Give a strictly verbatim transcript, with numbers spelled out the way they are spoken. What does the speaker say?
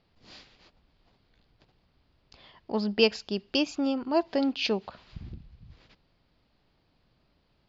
узбекские песни мартынчук